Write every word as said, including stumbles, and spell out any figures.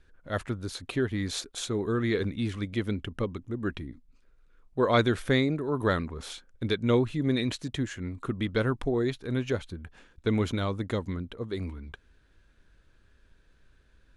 after the securities so early and easily given to public liberty, were either feigned or groundless, and that no human institution could be better poised and adjusted than was now the government of England.